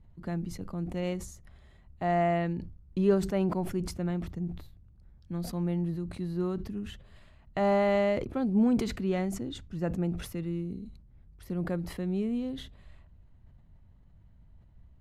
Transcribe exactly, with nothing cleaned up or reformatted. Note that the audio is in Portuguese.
no campo isso acontece. Uh, e eles têm conflitos também, portanto não são menos do que os outros. Uh, e pronto, muitas crianças, exatamente por ser, por ser um campo de famílias.